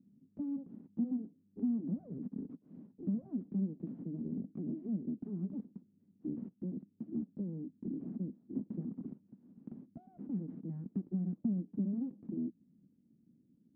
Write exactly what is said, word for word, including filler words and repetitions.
Känsla att vara otillräcklig.